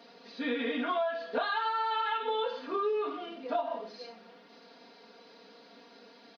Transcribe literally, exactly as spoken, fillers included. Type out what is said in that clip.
Si no estamos juntos,